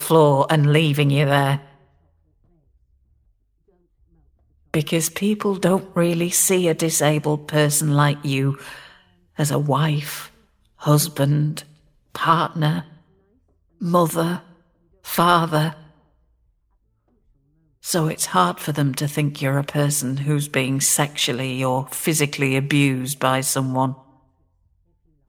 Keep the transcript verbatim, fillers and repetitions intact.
floor and leaving you there. Because people don't really see a disabled person like you as a wife, husband, partner, mother, father. So it's hard for them to think you're a person who's being sexually or physically abused by someone.